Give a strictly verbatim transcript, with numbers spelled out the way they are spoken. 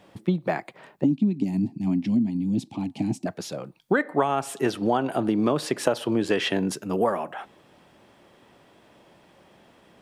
feedback. Thank you again. Now enjoy my newest podcast episode. Rick Ross is one of the most successful musicians in the world.